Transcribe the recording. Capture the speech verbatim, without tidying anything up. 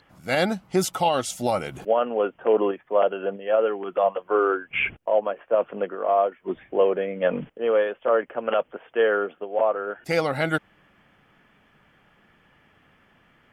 Then his car's flooded. One was totally flooded and the other was on the verge. All my stuff in the garage was floating, and anyway, it started coming up the stairs, the water. Taylor Hendricks